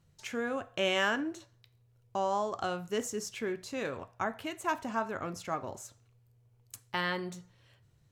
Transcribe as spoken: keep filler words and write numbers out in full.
true, and all of this is true too. Our kids have to have their own struggles. And